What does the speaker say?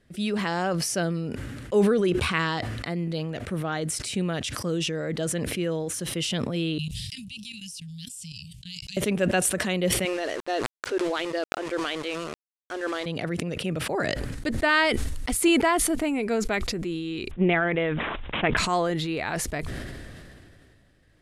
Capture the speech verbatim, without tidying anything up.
If you have some overly pat ending that provides too much closure or doesn't feel sufficiently ambiguous or messy, I, I think that that's the kind of thing that that could wind up undermining undermining everything that came before it. But that, see, that's the thing that goes back to the narrative psychology aspect.